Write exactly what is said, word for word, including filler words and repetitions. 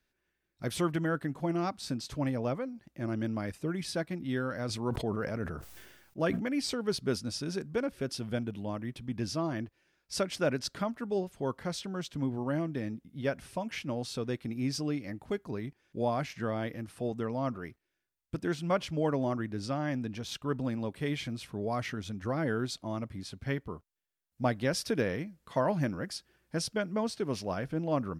I've served American Coin Ops since twenty eleven, and I'm in my thirty-second year as a reporter editor. Like many service businesses, it benefits a vended laundry to be designed such that it's comfortable for customers to move around in, yet functional so they can easily and quickly wash, dry, and fold their laundry. But there's much more to laundry design than just scribbling locations for washers and dryers on a piece of paper. My guest today, Carl Hendricks, has spent most of his life in laundromats.